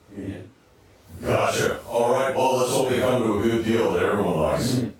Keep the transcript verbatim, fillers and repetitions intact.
Yeah. Gotcha. All right. Well, let's hope we come to a good deal that everyone likes. Mm-hmm.